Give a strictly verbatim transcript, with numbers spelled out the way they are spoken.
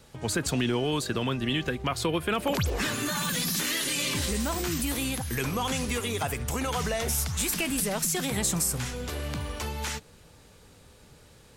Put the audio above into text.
Pour sept cent mille euros, c'est dans moins de dix minutes avec Marceau refait l'info. Le Morning du Rire. Le Morning du Rire avec Bruno Robles. Jusqu'à dix heures sur Rire et Chanson.